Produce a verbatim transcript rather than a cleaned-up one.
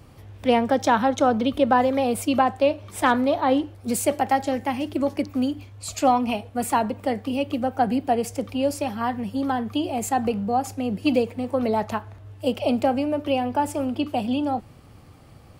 प्रियंका चाहर चौधरी के बारे में ऐसी बातें सामने आई जिससे पता चलता है कि वो कितनी स्ट्रॉन्ग है। वह साबित करती है कि वह कभी परिस्थितियों से हार नहीं मानती। ऐसा बिग बॉस में भी देखने को मिला था। एक इंटरव्यू में प्रियंका से उनकी पहली नौकरी